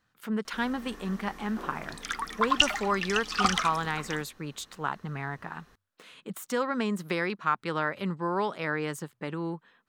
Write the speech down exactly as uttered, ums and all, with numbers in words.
from the time of the Inca Empire, way before European colonizers reached Latin America. It still remains very popular in rural areas of Peru,